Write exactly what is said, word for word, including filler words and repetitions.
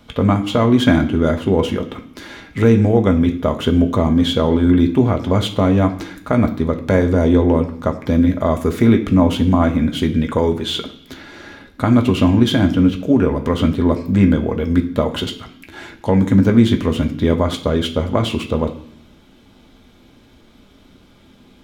Tämä saa lisääntyvää suosiota. Ray Morgan mittauksen mukaan, missä oli yli tuhat vastaajaa, kannattivat päivää, jolloin kapteeni Arthur Phillip nousi maihin Sydney Coveissa. Kannatus on lisääntynyt kuudella prosentilla viime vuoden mittauksesta. kolmekymmentäviisi prosenttia vastaajista vastustavat